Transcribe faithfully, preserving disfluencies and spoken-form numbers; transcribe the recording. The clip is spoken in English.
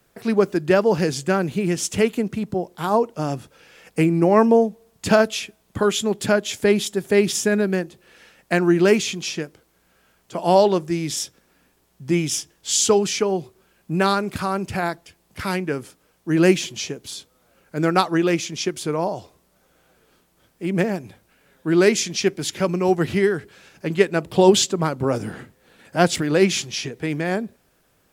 Exactly what the devil has done. He has taken people out of a normal touch, personal touch, face-to-face sentiment and relationship to all of these, these social, non-contact kind of relationships. And they're not relationships at all. Amen. Relationship is coming over here and getting up close to my brother. That's relationship. Amen.